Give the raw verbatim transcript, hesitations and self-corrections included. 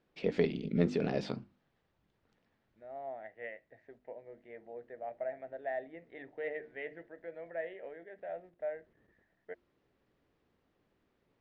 jefe y menciona eso. No, es que supongo que vos te vas para demandarle a alguien y el juez ve su propio nombre ahí, obvio que se va a asustar.